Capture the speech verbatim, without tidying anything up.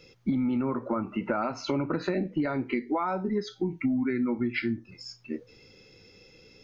In minor quantità sono presenti anche quadri e sculture novecentesche.